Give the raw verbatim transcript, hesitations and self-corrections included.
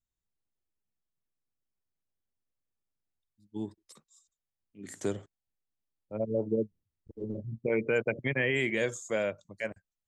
مظبوط. انجلترا. لا لا بجد. انت أنت تخمينها ايه جاي في في مكانها؟